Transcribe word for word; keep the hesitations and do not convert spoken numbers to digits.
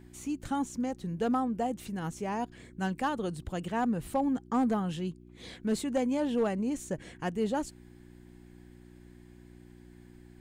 s'ils transmettent une demande d'aide financière dans le cadre du programme Faune en danger. M. Daniel Johannis a déjà